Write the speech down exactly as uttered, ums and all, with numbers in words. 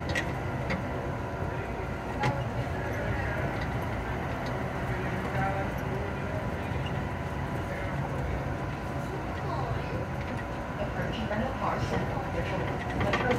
Rental car central.